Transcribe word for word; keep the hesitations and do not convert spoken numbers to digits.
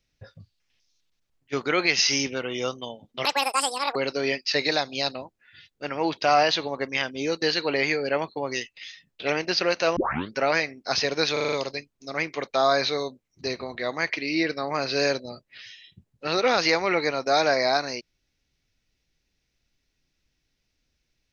Yo creo que sí, pero yo no, no recuerdo, entonces yo no recuerdo bien. Sé que la mía no. Bueno, me gustaba eso, como que mis amigos de ese colegio éramos como que realmente solo estábamos concentrados en hacer desorden. No nos importaba eso de como que vamos a escribir, no vamos a hacer, no. Nosotros hacíamos lo que nos daba la gana y